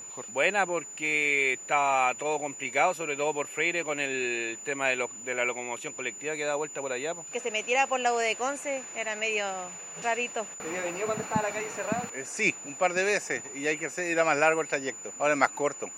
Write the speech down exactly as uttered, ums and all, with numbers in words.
Buena, porque está todo complicado, sobre todo por Freire, con el tema de, lo, de la locomoción colectiva que da vuelta por allá. Que se metiera por la U de Conce era medio rarito. ¿Te había venido cuando estaba la calle cerrada? Eh, sí, un par de veces, y hay que hacer, era más largo el trayecto, ahora es más corto.